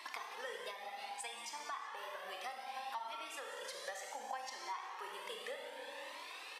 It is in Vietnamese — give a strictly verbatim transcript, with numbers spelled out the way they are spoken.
Cả lời nhắn dành cho bạn bè và người thân. Còn ngay bây giờ thì chúng ta sẽ cùng quay trở lại với những tin tức.